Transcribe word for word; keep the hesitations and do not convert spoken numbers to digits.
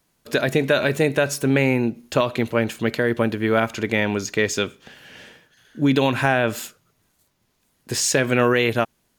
I think that I think that's the main talking point from a Kerry point of view after the game was a case of we don't have the seven or eight